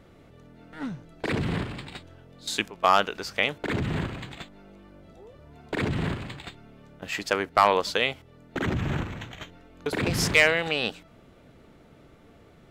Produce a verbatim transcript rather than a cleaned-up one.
Super bad at this game. And shoots every barrel I see. It's scaring me.